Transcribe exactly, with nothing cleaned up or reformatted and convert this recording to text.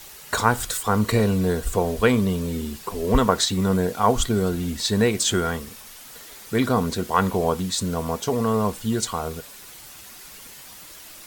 Kræftfremkaldende forurening i coronavaccinerne afsløret i senatshøring. Velkommen til Brandgård Avisen nummer to hundrede og fireogtredive.